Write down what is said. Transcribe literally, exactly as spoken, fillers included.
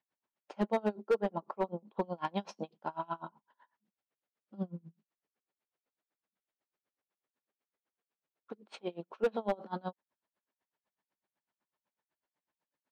재벌급의 막 그런 돈은 아니었으니까. 음. 그치. 그래서 나는